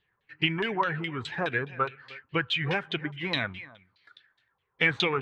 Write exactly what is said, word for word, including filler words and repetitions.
He knew where he was headed, but but you have to begin. And so as